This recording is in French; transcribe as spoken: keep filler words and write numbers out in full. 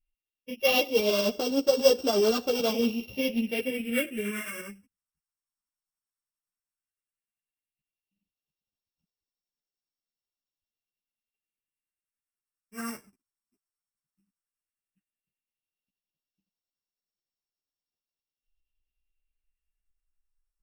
C'est ça, salut, salut être là, ou alors salut l'enregistrer d'une façon ou d'une autre, mais euh... non.